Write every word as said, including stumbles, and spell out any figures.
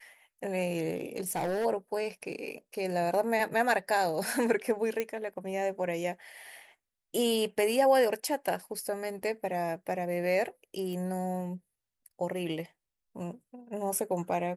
eh, el sabor, pues, que, que la verdad me, ha- me ha marcado, porque es muy rica la comida de por allá. Y pedí agua de horchata justamente para, para beber y no, horrible. Mm, No se compara.